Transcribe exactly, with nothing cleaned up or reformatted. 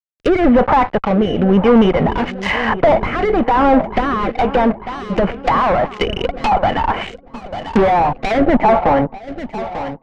it is a practical need. We do need enough. But how do they balance that against the fallacy of enough? Yeah, that is a tough one. That is a tough one.